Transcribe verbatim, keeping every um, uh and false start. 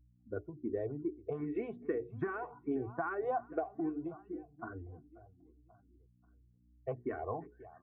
da tutti i debiti esiste già in Italia da undici anni. È chiaro?